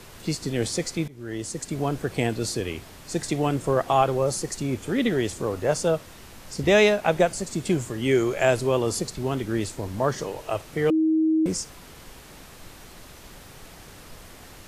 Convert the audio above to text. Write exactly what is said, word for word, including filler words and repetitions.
Houston near sixty degrees, sixty-one for Kansas City, sixty-one for Ottawa, sixty-three degrees for Odessa. Sedalia, I've got sixty-two for you, as well as sixty-one degrees for Marshall. A fairly nice